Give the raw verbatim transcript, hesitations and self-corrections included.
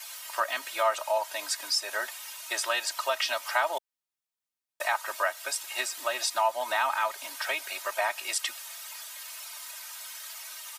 for N P R's All Things Considered, his latest collection of travel after breakfast. His latest novel, now out in trade paperback, is to